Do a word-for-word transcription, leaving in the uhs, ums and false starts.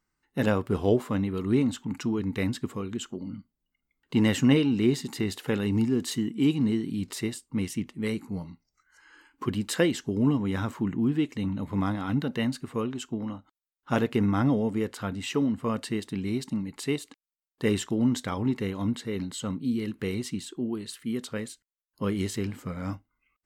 er der jo behov for en evalueringskultur i den danske folkeskole. De nationale læsetest falder imidlertid ikke ned i et testmæssigt vakuum. På de tre skoler, hvor jeg har fulgt udviklingen, og på mange andre danske folkeskoler, har der gennem mange år været tradition for at teste læsning med test, der i skolens dagligdag omtales som I L Basis O S fireogtres og S L fyrre.